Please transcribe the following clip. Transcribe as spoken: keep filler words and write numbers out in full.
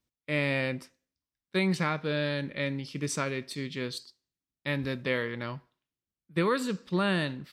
and things happened, and he decided to just end it there, you know? There was a plan